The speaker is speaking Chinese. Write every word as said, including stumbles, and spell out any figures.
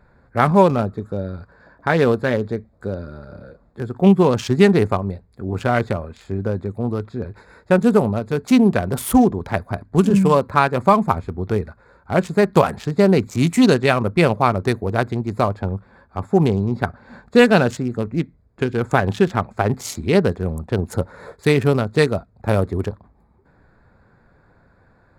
然后呢，这个还有在这个就是工作时间这方面，五十二小时的这工作制，像这种呢，就进展的速度太快，不是说它的方法是不对的，而是在短时间内急剧的这样的变化呢，对国家经济造成啊负面影响。这个呢是一个一就是反市场、反企业的这种政策，所以说呢，这个它要纠正。